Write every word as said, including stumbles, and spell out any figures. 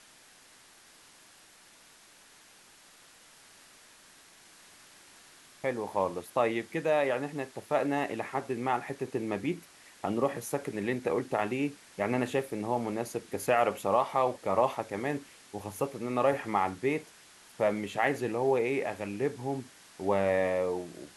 حلو خالص. طيب كده يعني احنا اتفقنا الى حد ما على حتة المبيت. هنروح السكن اللي انت قلت عليه، يعني انا شايف ان هو مناسب كسعر بصراحة وكراحة كمان، وخاصة ان انا رايح مع البيت، فمش عايز اللي هو ايه اغلبهم و...